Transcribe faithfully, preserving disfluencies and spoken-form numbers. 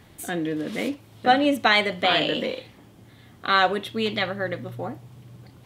Under the Bay? Bunny's by the Bay. By the Bay. Uh, which we had never heard of before.